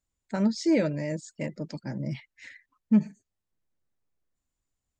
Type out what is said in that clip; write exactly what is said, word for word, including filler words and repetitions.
楽しいよね、スケートとかね。うん。